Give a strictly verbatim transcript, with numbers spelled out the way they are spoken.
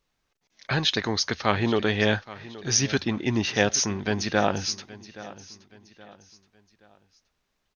Ansteckungsgefahr hin oder her, sie wird ihn innig herzen, wenn sie da ist.